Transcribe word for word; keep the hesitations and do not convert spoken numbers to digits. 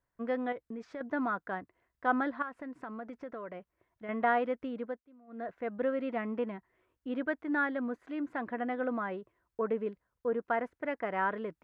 അംഗങ്ങൾ നിശ്ശബ്ദമാക്കാൻ കമൽഹാസൻ സമ്മതിച്ചതോടെ രണ്ടായിരത്തി ഇരുപത്തിമൂന്ന് ഫെബ്രുവരി രണ്ടിന് ഇരുപത്തിനാല് മുസ്ലിം സംഘടനകളുമായി ഒടുവിൽ ഒരു പരസ്പര കരാറിലെത്തി.